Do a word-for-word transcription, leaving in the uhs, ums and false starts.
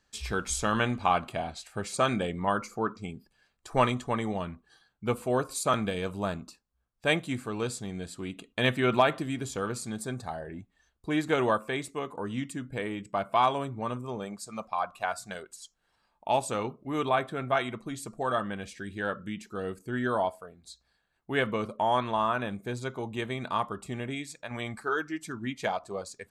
Church Sermon Podcast for Sunday, March fourteenth, twenty twenty-one, the fourth Sunday of Lent. Thank you for listening this week, and if you would like to view the service in its entirety, please go to our Facebook or YouTube page by following one of the links in the podcast notes. Also, we would like to invite you to please support our ministry here at Beech Grove through your offerings. We have both online and physical giving opportunities, and we encourage you to reach out to us if